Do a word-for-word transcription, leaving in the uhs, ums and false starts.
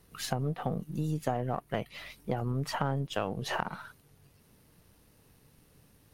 嬸同姨仔落嚟飲餐早茶